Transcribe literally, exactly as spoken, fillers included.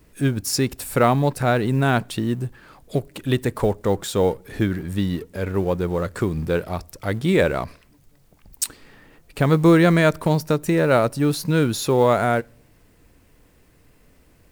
utsikt framåt här i närtid och lite kort också hur vi råder våra kunder att agera. Kan vi börja med att konstatera att just nu så är